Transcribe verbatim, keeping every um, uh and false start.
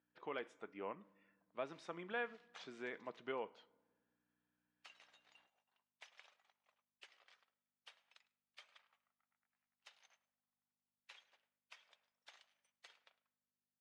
את כל האצטדיון, ואז הם שמים לב שזה מטבעות.